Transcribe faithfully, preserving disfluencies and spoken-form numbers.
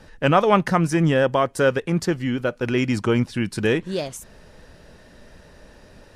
Another one comes in here about uh, the interview that the lady's going through today. Yes.